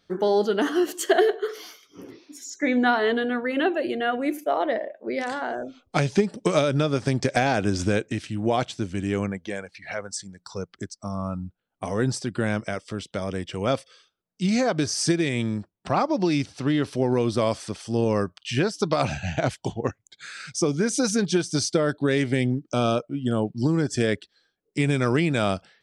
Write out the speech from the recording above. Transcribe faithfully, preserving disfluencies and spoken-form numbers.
bold enough to scream that in an arena, but you know, we've thought it. We have. I think uh, another thing to add is that if you watch the video, and again, if you haven't seen the clip, it's on our Instagram at First Ballot H O F. Ehab is sitting probably three or four rows off the floor, just about half court. So this isn't just a stark raving, uh, you know, lunatic in an arena.